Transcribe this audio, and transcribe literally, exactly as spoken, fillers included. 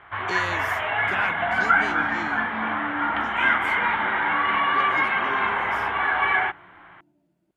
Is God giving you the answer? What his word is.